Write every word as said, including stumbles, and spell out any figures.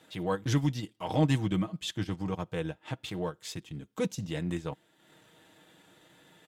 Happy Work. Je vous dis rendez-vous demain, puisque je vous le rappelle, Happy Work, c'est une quotidienne désormais.